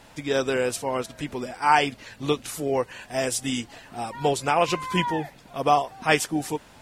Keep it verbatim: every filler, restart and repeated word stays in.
together as far as the people that I looked for as the uh, most knowledgeable people about high school football.